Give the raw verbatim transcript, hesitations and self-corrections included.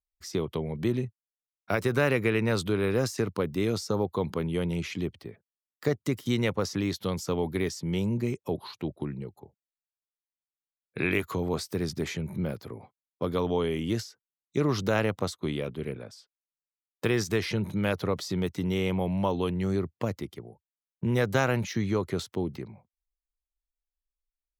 taksi automobilį, atidarė galines dureles ir padėjo savo kompanionę išlipti, kad tik ji nepaslystų ant savo grėsmingai aukštų kulniukų. Liko vos trisdešimt metrų, pagalvojo jis ir uždarė paskui ją dureles. Trisdešimt metrų apsimetinėjimo malonių ir patikimų, nedarančių jokio spaudimo.